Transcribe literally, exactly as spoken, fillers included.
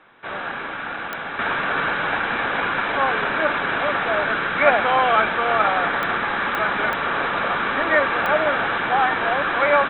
I saw, I saw, uh, right there. Then there's another line, way over